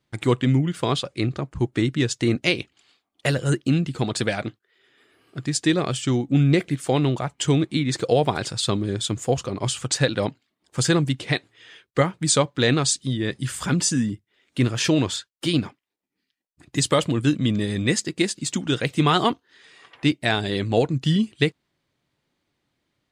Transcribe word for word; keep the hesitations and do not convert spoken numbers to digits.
har gjort det muligt for os at ændre på babyers D N A, allerede inden de kommer til verden. Og det stiller os jo unægteligt for nogle ret tunge etiske overvejelser, som, som forskeren også fortalte om. For selvom vi kan, bør vi så blande os i, i fremtidige generationers gener? Det spørgsmål ved min næste gæst i studiet rigtig meget om. Det er Morten Dige, lektor